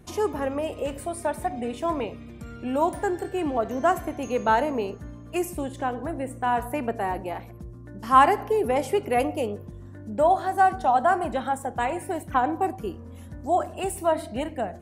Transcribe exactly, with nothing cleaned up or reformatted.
विश्व भर में एक सौ सड़सठ देशों में लोकतंत्र की मौजूदा स्थिति के बारे में इस सूचकांक में विस्तार से बताया गया है। भारत की वैश्विक रैंकिंग दो हज़ार चौदह में जहां सत्ताईसवें स्थान पर थी, वो इस वर्ष गिरकर